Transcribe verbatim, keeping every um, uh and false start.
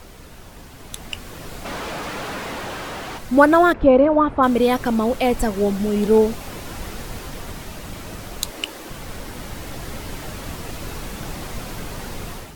Mwana wa kere wa family ya Kamau etagwo Muiru.